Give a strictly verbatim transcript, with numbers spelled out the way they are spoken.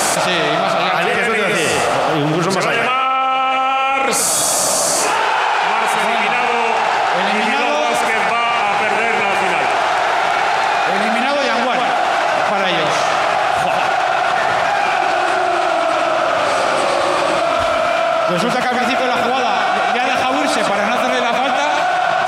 Sí, y más allá. Allí, ¿qué es lo que decir? Incluso más allá. Mars. Mars eliminado. Eliminado. Que va a perder la final. Eliminado Yanguan para ellos. Resulta que al principio de la jugada ya deja irse para no hacerle la falta.